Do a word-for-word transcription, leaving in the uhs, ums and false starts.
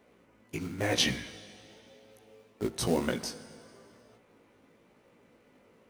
Imagine the torment.